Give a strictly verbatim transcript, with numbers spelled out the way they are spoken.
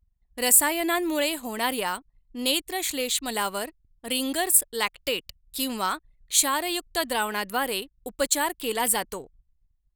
रसायनांमुळे होणाऱ्या नेत्रश्लेष्मलावर ringers lactate किंवा क्षारयुक्त द्रावणाद्वारे उपचार केला जातो.